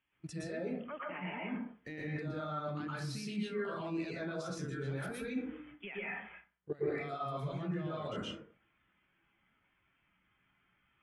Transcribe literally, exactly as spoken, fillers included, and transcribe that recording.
Okay. And um, I see here on the M L S there's an entry. Yes. Right, of one hundred dollars.